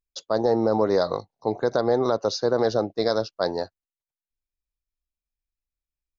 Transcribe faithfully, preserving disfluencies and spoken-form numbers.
Espanya immemorial, concretament la tercera més antiga d'Espanya.